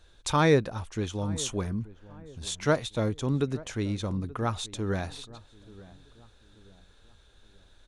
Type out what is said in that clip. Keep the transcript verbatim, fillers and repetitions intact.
tired after his long swim, and stretched out under the trees on the grass to rest.